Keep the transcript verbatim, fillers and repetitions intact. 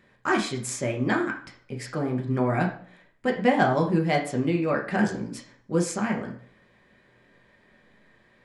"I should say not!" exclaimed Nora, but Belle, who had some New York cousins, was silent.